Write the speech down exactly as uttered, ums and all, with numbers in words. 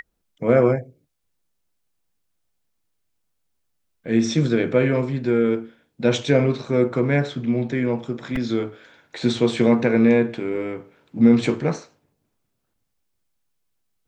Ouais, ouais. Et si vous n'avez pas eu envie de d'acheter un autre euh, commerce ou de monter une entreprise, euh, que ce soit sur Internet, euh, ou même sur place?